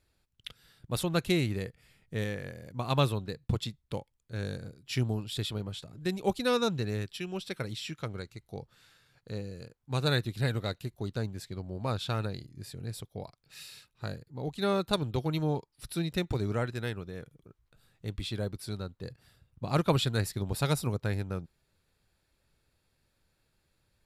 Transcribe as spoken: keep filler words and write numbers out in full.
まあ、そんな経緯で、えーまあ、Amazon でポチッと、えー、注文してしまいました。で、沖縄なんでね、注文してからいっしゅうかんぐらい結構、えー、待たないといけないのが結構痛いんですけども、まあ、しゃあないですよね、そこは。はい。まあ、沖縄は多分どこにも普通に店舗で売られてないので、エヌピーシー ライブツーなんて、まあ、あるかもしれないですけども、探すのが大変なんで、